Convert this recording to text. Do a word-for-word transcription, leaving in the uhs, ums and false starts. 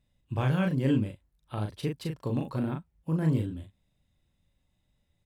ᱵᱷᱟᱸᱲᱟᱲ ᱧᱮᱞ ᱢᱮ ᱟᱨ ᱪᱮᱫ ᱪᱮᱫ ᱠᱚᱢᱚᱜ ᱠᱟᱱᱟ ᱚᱱᱟ ᱧᱮᱞ ᱢᱮ ᱾